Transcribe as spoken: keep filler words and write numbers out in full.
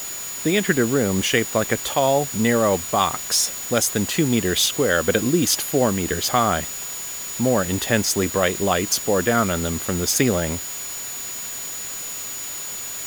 They entered a room shaped like a tall, narrow box, less than two meters square, but at least four meters high. More intensely bright lights bore down on them from the ceiling.